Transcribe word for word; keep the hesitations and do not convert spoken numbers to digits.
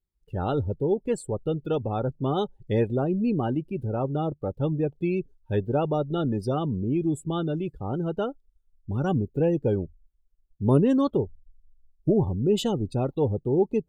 ખ્યાલ હતો કે સ્વતંત્ર ભારતમાં એરલાઇનની માલિકી ધરાવનાર પ્રથમ વ્યક્તિ હૈદરાબાદના નિઝામ મીર ઉસ્માન અલી ખાન હતા? મારા મિત્રએ કહ્યું, મને નહોતો. હું હંમેશા વિચારતો હતો કે